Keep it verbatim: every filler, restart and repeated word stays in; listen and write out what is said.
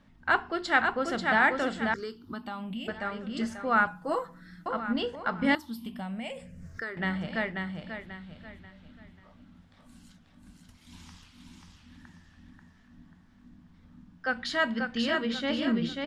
अब कुछ आपको शब्दार्थ और शुद्धलेख बताऊंगी बताऊंगी जिसको आपको अपनी अभ्यास पुस्तिका में करना है करना है करना है करना है कक्षा द्वितीय विषय विषय